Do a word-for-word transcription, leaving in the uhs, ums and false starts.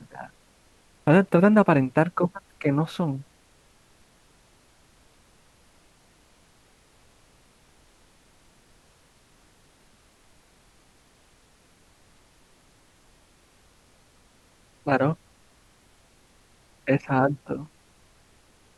Ahora tratan de aparentar cosas que no son. Claro, exacto.